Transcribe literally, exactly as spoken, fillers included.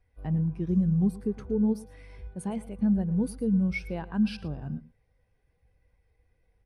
einen geringen Muskeltonus. Das heißt, er kann seine Muskeln nur schwer ansteuern.